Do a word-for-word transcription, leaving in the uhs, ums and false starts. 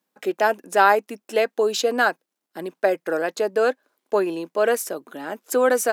पाकिटांत जाय तितले पयशे नात आनी पेट्रोलाचे दर पयलींपरस सगळ्यांत चड आसा.